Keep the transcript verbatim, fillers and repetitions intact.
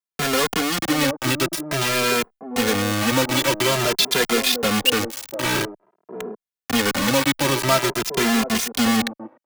ten roku nigdy nie, nie, nie wiem, nie mogli oglądać czegoś tam przez, nie wiem, nie mogli porozmawiać ze swoimi bliskimi,